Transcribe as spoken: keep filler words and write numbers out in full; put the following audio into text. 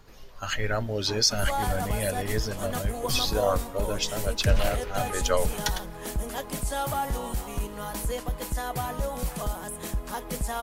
اخیراً موضع سختگیرانهای علیه زندانهای خصوصی در آمریکا داشتم و چقدر هم به جا بود.